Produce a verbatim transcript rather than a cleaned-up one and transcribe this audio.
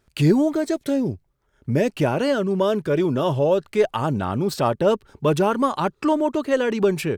કેવું ગજબ થયું! મેં ક્યારેય અનુમાન કર્યું ન હોત કે આ નાનું સ્ટાર્ટઅપ બજારમાં આટલો મોટો ખેલાડી બનશે.